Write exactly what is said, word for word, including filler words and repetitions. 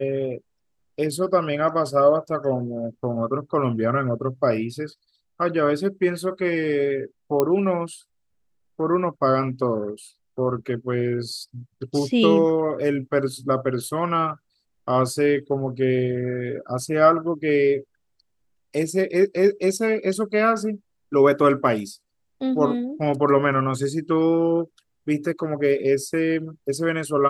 Eh, Eso también ha pasado hasta con, con otros colombianos en otros países. Ah, yo a veces pienso que por unos, por unos pagan todos, porque pues Sí, justo el, pers- la persona hace como que hace algo que ese, e- e- ese, eso que hace lo ve todo el país. Por, ujú, como por lo menos, no sé si tú viste como que ese, ese venezolano